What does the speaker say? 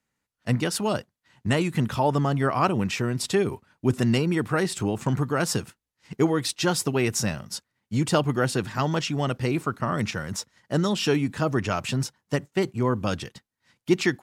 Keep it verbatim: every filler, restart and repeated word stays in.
And guess what? Now you can call them on your auto insurance too with the Name Your Price tool from Progressive. It works just the way it sounds. You tell Progressive how much you want to pay for car insurance, and they'll show you coverage options that fit your budget. Get your